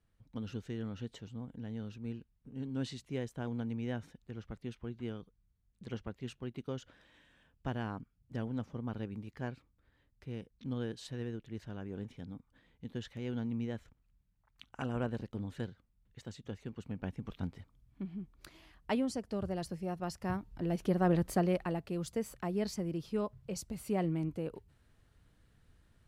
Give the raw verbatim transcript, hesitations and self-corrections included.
cuando sucedieron los hechos, ¿no? En el año dos mil no existía esta unanimidad de los partidos políticos, de los partidos políticos para, de alguna forma, reivindicar que no de, se debe de utilizar la violencia, ¿no? Entonces, que haya unanimidad a la hora de reconocer esta situación, pues me parece importante. Uh-huh. Hay un sector de la sociedad vasca, la izquierda abertzale, a la que usted ayer se dirigió especialmente.